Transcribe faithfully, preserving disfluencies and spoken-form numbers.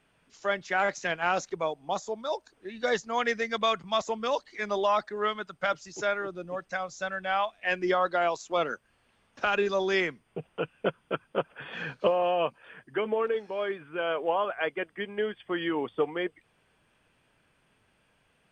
French accent ask about Muscle Milk. Do you guys know anything about Muscle Milk in the locker room at the Pepsi Center or the Northtown Center now, and the Argyle sweater? Patty Lalim. Oh, good morning, boys. Uh, well, I get good news for you. So maybe